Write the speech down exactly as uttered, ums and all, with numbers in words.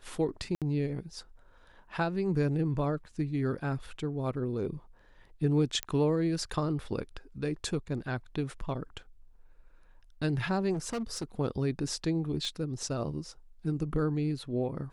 fourteen years, having been embarked the year after Waterloo, in which glorious conflict they took an active part, and having subsequently distinguished themselves in the Burmese War.